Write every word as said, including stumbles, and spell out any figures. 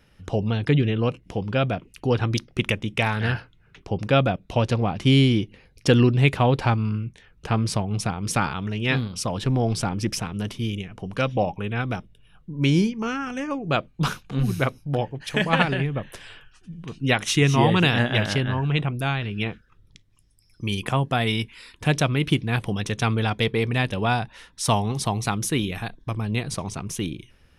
ผมอ่ะก็อยู่ในรถผมก็แบบกลัวทำผิดผิดกติกานะผมก็แบบพอจังหวะที่จะลุ้นให้เขาทำทำสองสามสามอะไรเงี้ยสองชั่วโมงสามสิบสามนาทีเนี่ยผมก็บอกเลยนะแบบหมีมาแล้วแบบพูดแบบบอกกับชาวบ้านอะไรเงี้ยแบบอยากเชียร์น้องมันอ่ะอยากเชียร์น้องไม่ให้ทำได้อะไรเงี้ยหมีเข้าไปถ้าจำไม่ผิดนะผมอาจจะจำเวลาเป๊ะๆไม่ได้แต่ว่าสอง สอง สาม สี่อ่ะฮะประมาณเนี้ยสอง สาม สี่